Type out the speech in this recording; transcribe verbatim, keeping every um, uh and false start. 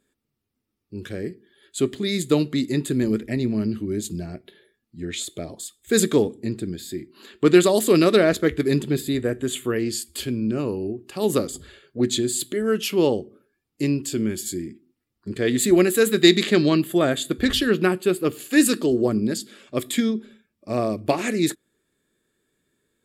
Okay? So please don't be intimate with anyone who is not your spouse. Physical intimacy. But there's also another aspect of intimacy that this phrase to know tells us, which is spiritual intimacy. Okay, you see, when it says that they became one flesh, the picture is not just of physical oneness, of two uh, bodies